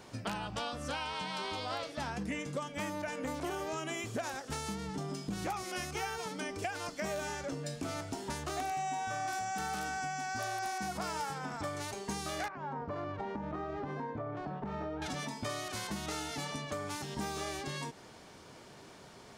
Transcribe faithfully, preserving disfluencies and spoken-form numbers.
vamos a bailar. Y con esta niña bonita yo me quiero, me quiero quedar.